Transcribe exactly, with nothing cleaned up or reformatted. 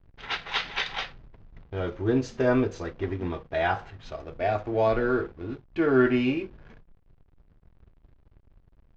And I've rinsed them. It's like giving them a bath. You saw the bath water. It was dirty.